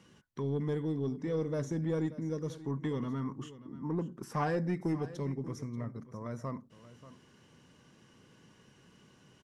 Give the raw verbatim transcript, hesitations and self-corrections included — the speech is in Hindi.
तो वो मेरे को भी बोलती है। और वैसे भी यार इतनी ज्यादा सपोर्टिव है ना मैम, मतलब शायद ही कोई बच्चा उनको पसंद ना करता हो ऐसा।